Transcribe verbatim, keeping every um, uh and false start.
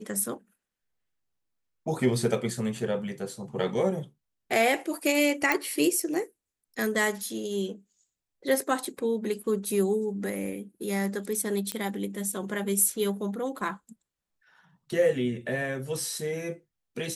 habilitação? Por que você tá pensando em tirar a habilitação por agora? É porque tá difícil, né? Andar de transporte público, de Uber, e aí eu tô pensando em tirar a habilitação pra ver se eu compro um carro. Kelly, é, você